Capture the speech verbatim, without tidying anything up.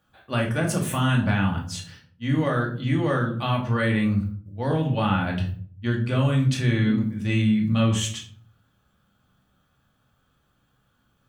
Like, that's a fine balance. You are you are operating worldwide. You're going to the most